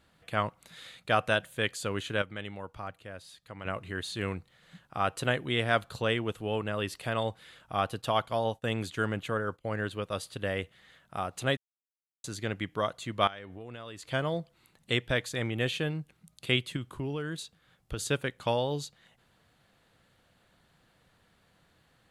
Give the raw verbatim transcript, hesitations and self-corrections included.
account. Got that fixed, so we should have many more podcasts coming out here soon. Uh, tonight we have Clay with Whoa Nellie's Kennel uh, to talk all things German Shorthair Pointers with us today. Uh, tonight is going to be brought to you by Whoa Nellie's Kennel, Apex Ammunition, K two Coolers, Pacific Calls,